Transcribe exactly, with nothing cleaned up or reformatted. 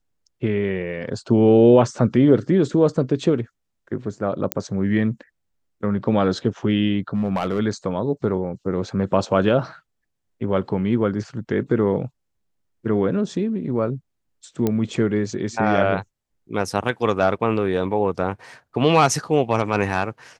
que estuvo bastante divertido, estuvo bastante chévere, que pues la, la pasé muy bien. Lo único malo es que fui como malo del estómago, pero, pero se me pasó allá. Igual comí, igual disfruté, pero, pero bueno, sí, igual estuvo muy chévere ese, ese viaje. Ah, me hace recordar cuando vivía en Bogotá. ¿Cómo me haces como para manejar?